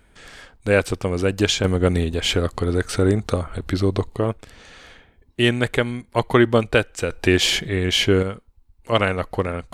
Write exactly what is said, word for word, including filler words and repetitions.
de játszottam az egyessel, meg a négyessel akkor ezek szerint a epizódokkal. Én nekem akkoriban tetszett, és, és aránylag korán